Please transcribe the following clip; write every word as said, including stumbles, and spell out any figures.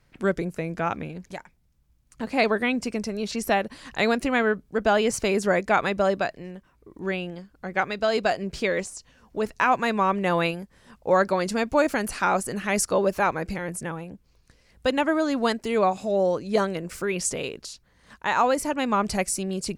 ripping thing got me. Yeah. Okay, we're going to continue. She said, I went through my re- rebellious phase where I got my belly button ring or I got my belly button pierced without my mom knowing, or going to my boyfriend's house in high school without my parents knowing, but never really went through a whole young and free stage. I always had my mom texting me to